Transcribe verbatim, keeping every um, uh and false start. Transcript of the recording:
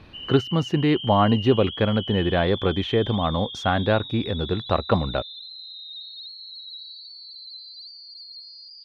ക്രിസ്മസിന്റെ വാണിജ്യവൽക്കരണത്തിനെതിരായ പ്രതിഷേധമാണോ സാന്റാർക്കി എന്നതിൽ തർക്കമുണ്ട്.